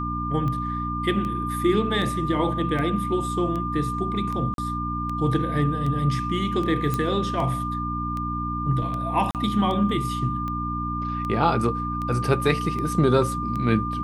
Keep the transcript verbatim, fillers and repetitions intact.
Und eben Filme sind ja auch eine Beeinflussung des Publikums oder ein, ein, ein Spiegel der Gesellschaft. Und da achte ich mal ein bisschen. Ja, also, also tatsächlich ist mir das mit